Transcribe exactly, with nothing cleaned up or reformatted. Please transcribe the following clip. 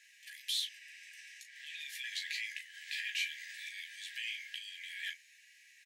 Perhaps one of the things that came to our attention uh, was being done. Uh,